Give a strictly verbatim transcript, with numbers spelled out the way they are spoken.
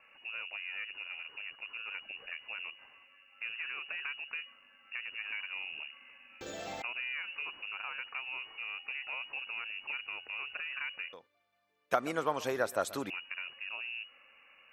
También nos vamos a ir hasta Asturias.